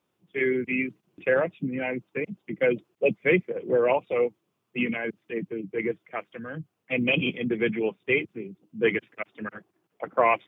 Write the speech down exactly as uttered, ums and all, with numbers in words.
to these tariffs in the United States because, let's face it, we're also the United States' biggest customer and many individual states' biggest customer across